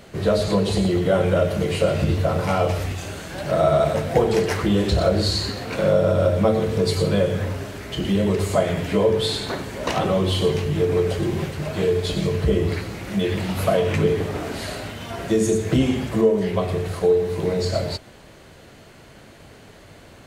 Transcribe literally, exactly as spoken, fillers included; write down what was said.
We just launched in Uganda to make sure that we can have uh, project creators, uh, marketplace for them to be able to find jobs and also be able to, to get you know, paid in a dignified way. There's a big growing market for influencers.